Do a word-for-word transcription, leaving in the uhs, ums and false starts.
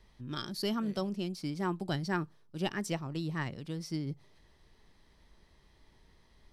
嘛，所以他们冬天其实像不管像我觉得阿杰好厉害，就是